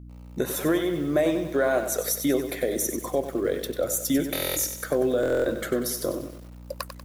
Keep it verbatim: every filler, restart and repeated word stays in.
The three main brands of Steelcase Incorporated are Steelcase, Colan and Trimstone.